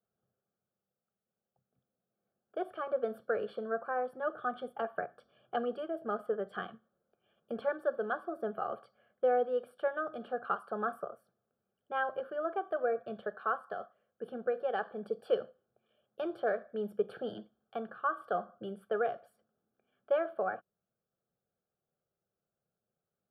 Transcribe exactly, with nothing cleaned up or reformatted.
This kind of inspiration requires no conscious effort, and we do this most of the time. In terms of the muscles involved, there are the external intercostal muscles. Now, if we look at the word intercostal, we can break it up into two. Inter means between, and costal means the ribs. Therefore,